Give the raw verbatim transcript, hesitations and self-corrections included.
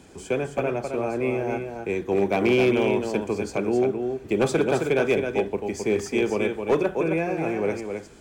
Soluciones para la ciudadanía, eh, como caminos, centros de salud, que no se les transfiera tiempo porque se decide poner otras prioridades, a mí me parece